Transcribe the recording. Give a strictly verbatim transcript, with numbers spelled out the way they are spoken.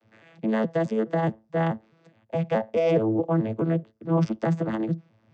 Niin näyttää siltä, että ehkä E U on niin kuin nyt noussut tästä vähän niin